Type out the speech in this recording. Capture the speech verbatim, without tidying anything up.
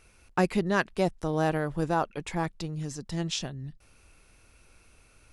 I could not get the letter without attracting his attention.